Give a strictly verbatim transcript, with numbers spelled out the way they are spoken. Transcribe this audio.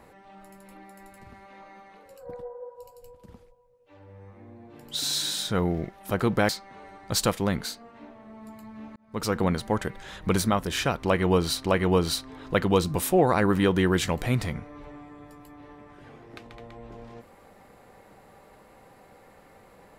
So, if I go back, a stuffed lynx. Looks like one in his portrait, but his mouth is shut, like it was, like it was, like it was before I revealed the original painting.